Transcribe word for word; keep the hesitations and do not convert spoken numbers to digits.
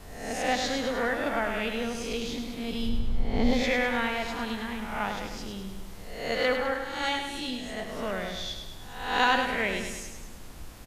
especially the work of our radio station committee and the Jeremiah twenty-nine project team. Their work plants seeds that flourish out of grace